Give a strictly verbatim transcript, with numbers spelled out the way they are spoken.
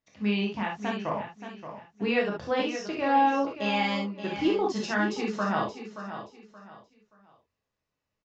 Community Cast Central. We are the place to go and the people to turn to for help.